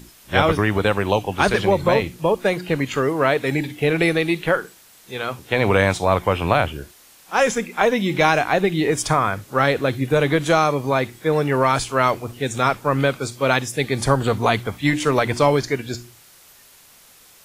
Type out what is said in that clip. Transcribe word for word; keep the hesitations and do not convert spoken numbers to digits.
You have to agree with every local decision I think, well, he's both, made. Both things can be true, right? They needed Kennedy and they need Kurt. You know, Kenny would have answered a lot of questions last year. I just think I think you got it. I think you, it's time, right? Like you've done a good job of like filling your roster out with kids not from Memphis, but I just think in terms of like the future, like it's always good to just